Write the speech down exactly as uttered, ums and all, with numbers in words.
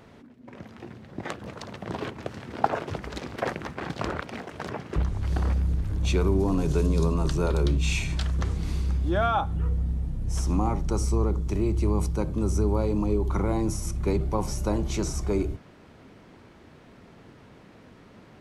Червоний Данило Назарович. Я! С марта сорок третьего в так называемой украинской повстанческой